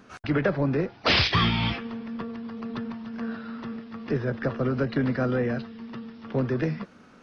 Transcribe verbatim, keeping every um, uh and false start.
कि बेटा फोन दे। इज्जत का फलूदा क्यों निकाल रहे यार, फोन दे दे।